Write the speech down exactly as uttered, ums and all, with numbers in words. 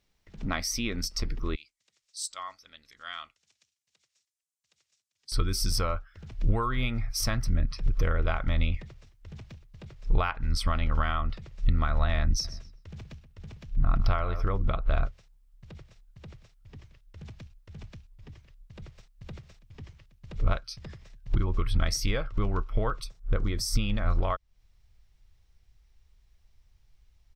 Nicaeans typically stomped them into the ground. So this is a worrying sentiment that there are that many Latins running around in my lands. Not entirely thrilled about that. But we will go to Nicaea. We'll report that we have seen a large